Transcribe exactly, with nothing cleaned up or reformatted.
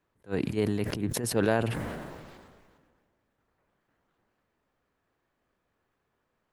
Y el eclipse solar